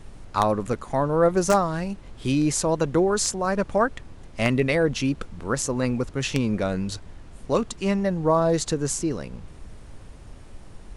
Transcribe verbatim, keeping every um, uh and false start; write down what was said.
Out of the corner of his eye, he saw the doors slide apart and an air jeep bristling with machine guns float in and rise to the ceiling.